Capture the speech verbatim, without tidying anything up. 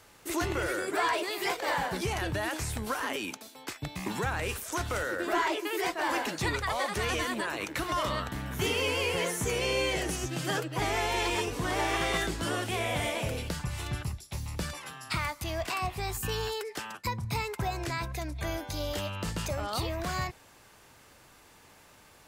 Flipper. Right flipper. Yeah, that's right. Right flipper. Right flipper. We can do it all day and night. Come on. This is the Penguin Boogie. Have you ever seen a penguin that can boogie? Don't oh? you want